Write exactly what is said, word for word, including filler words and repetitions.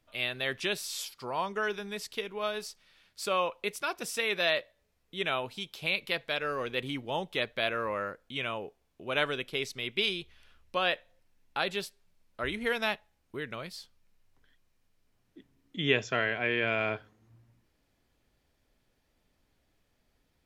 and they're just stronger than this kid was. So it's not to say that, you know, he can't get better or that he won't get better or, you know, whatever the case may be. But I just, are you hearing that weird noise? Yeah, sorry. I, uh,